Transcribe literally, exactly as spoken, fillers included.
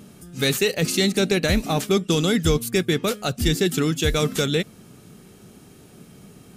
वैसे एक्सचेंज करते टाइम आप लोग दोनों ही डॉग्स के पेपर अच्छे से जरूर चेकआउट कर लें।